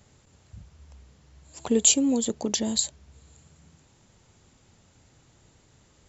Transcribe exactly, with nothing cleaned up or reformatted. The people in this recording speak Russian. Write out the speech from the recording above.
включи музыку джаз